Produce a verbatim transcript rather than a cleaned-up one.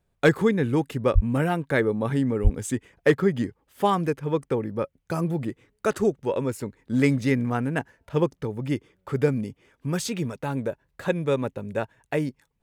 ꯑꯩꯈꯣꯏꯅ ꯂꯣꯛꯈꯤꯕ ꯃꯔꯥꯡ ꯀꯥꯏꯕ ꯃꯍꯩ-ꯃꯔꯣꯡ ꯑꯁꯤ ꯑꯩꯈꯣꯏꯒꯤ ꯐꯥꯔꯝꯗ ꯊꯕꯛ ꯇꯧꯔꯤꯕ ꯀꯥꯡꯕꯨꯒꯤ ꯀꯠꯊꯣꯛꯄ ꯑꯃꯁꯨꯡ ꯂꯤꯡꯖꯦꯜ ꯃꯥꯟꯅꯅ ꯊꯕꯛ ꯇꯧꯕꯒꯤ ꯈꯨꯗꯝꯅꯤ꯫ ꯃꯁꯤꯒꯤ ꯃꯇꯥꯡꯗ ꯈꯟꯕ ꯃꯇꯝꯗ ꯑꯩ